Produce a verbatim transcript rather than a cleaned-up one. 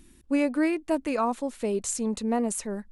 We agreed that the awful fate seemed to menace her,